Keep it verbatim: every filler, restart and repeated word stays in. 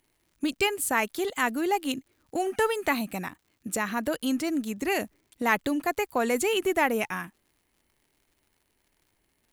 ᱢᱤᱫᱴᱟᱝ ᱥᱟᱭᱠᱮᱞ ᱟᱹᱜᱩᱭ ᱞᱟᱹᱜᱤᱫ ᱩᱢᱴᱟᱹᱣᱤᱧ ᱛᱟᱦᱮᱸ ᱠᱟᱱᱟ ᱡᱟᱦᱟᱸ ᱫᱚ ᱤᱧᱨᱮᱱ ᱜᱤᱫᱽᱨᱟᱹ ᱞᱟᱹᱴᱩᱢ ᱠᱟᱛᱮ ᱠᱚᱞᱮᱡᱽᱼᱮ ᱤᱫᱤ ᱫᱟᱲᱮᱭᱟᱜᱼᱟ ᱾